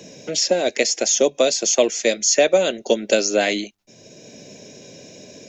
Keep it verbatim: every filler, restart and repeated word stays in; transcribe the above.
Aquesta sopa se sol fer amb ceba en comptes d'all.